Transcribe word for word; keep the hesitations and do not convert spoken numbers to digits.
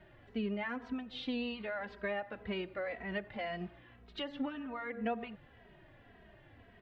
the announcement sheet or a scrap of paper and a pen. It's just one word, no big